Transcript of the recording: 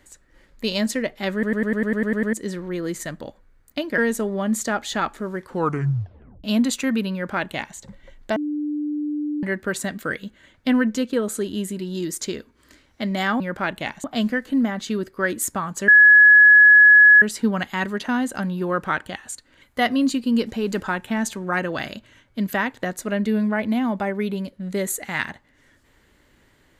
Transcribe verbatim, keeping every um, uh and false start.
The answer to every is really simple. Anchor is a one-stop shop for recording and distributing your podcast. one hundred percent free and ridiculously easy to use too. And now your podcast. Anchor can match you with great sponsors who want to advertise on your podcast. That means you can get paid to podcast right away. In fact, that's what I'm doing right now by reading this ad.